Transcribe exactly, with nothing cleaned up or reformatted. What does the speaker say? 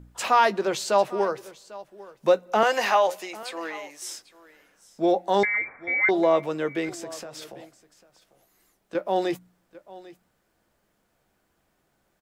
tied to their self-worth. But unhealthy threes will only love when they're being successful. They're only